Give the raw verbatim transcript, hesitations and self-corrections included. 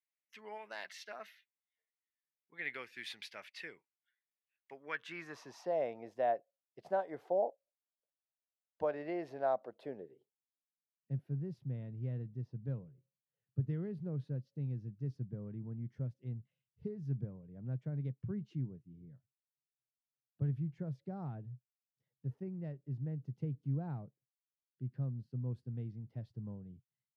through all that stuff, we're going to go through some stuff too. But what Jesus is saying is that it's not your fault, but it is an opportunity. And for this man, he had a disability. But there is no such thing as a disability when you trust in his ability. I'm not trying to get preachy with you here. But if you trust God, the thing that is meant to take you out becomes the most amazing testimony